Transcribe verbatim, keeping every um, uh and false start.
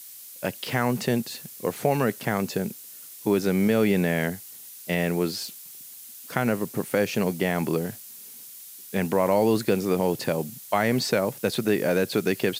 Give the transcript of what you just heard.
accountant or former accountant who was a millionaire and was kind of a professional gambler and brought all those guns to the hotel by himself. That's what they uh, that's what they kept